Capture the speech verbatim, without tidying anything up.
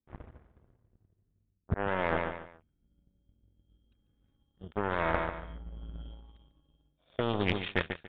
Holy shit.